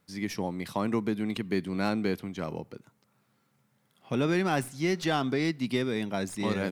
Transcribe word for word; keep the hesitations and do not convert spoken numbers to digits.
چیزی که شما میخواین رو بدونی که بدونن بهتون جواب بدن. حالا بریم از یه جنبه دیگه به این قضیه آره.